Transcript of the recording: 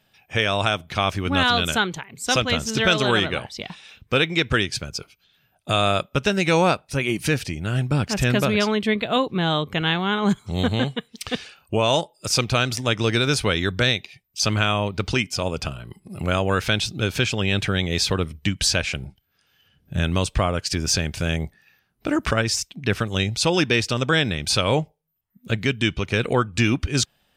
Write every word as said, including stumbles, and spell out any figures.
hey, I'll have coffee with well, nothing in it. Sometimes. Some sometimes. Places Depends are on where you go. Less, yeah. But it can get pretty expensive. Uh, but then they go up. It's like eight fifty, nine bucks, That's ten bucks. Because we only drink oat milk, and I want to. mm-hmm. Well, sometimes, like, look at it this way: your bank somehow depletes all the time. Well, we're officially entering a sort of dupe session, and most products do the same thing, but are priced differently, solely based on the brand name. So, a good duplicate or dupe is